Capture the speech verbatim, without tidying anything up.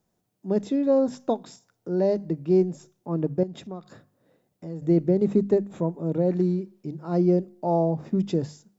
materials stocks led the gains on the benchmark as they benefited from a rally in iron ore futures